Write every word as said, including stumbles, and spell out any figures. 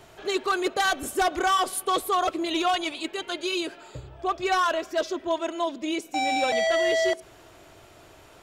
Комітет забрав сто сорок мільйонів, і ти тоді їх попіарився, що повернув двісті мільйонів. Та ви ще